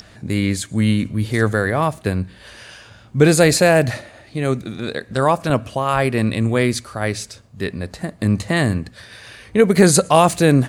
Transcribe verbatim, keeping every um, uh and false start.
These we, we hear very often. But as I said, you know, they're often applied in, in ways Christ didn't intend. You know, because often